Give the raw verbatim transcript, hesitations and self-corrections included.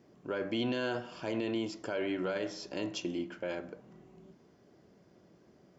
Ribena, Hainanese Curry Rice and Chilli Crab.